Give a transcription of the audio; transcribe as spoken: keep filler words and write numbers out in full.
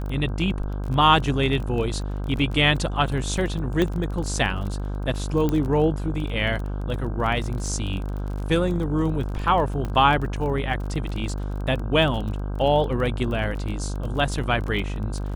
In a deep, modulated voice, he began to utter certain rhythmical sounds that slowly rolled through the air like a rising sea, filling the room with powerful vibratory activities that whelmed all irregularities of lesser vibrations